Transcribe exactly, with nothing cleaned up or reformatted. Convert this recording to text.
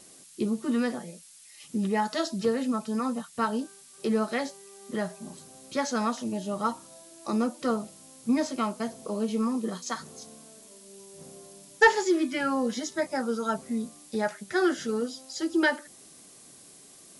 et beaucoup de matériel. Les libérateurs se dirigent maintenant vers Paris et le reste de la France. Pierre Savin s'engagera en octobre mille neuf cent quarante-quatre au régiment de la Sarthe. Ça fait cette vidéo, j'espère qu'elle vous aura plu et appris plein de choses, ce qui m'a plu.